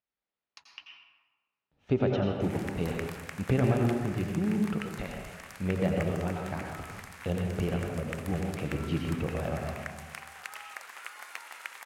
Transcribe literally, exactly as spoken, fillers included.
FIFA chano tugo mpira. Mpira mar pinje duto te midendo ni World Cup en mpira maduong' kendo ji duto ohero.